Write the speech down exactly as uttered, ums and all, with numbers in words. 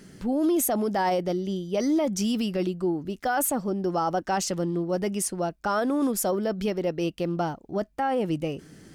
ಭೂಮಿ ಸಮುದಾಯದಲ್ಲಿ ಎಲ್ಲ ಜೀವಿಗಳಿಗೂ ವಿಕಾಸ ಹೊಂದುವ ಅವಕಾಶವನ್ನು ಒದಗಿಸುವ ಕಾನೂನು ಸೌಲಭ್ಯವಿರಬೇಕೆಂಬ ಒತ್ತಾಯವಿದೆ.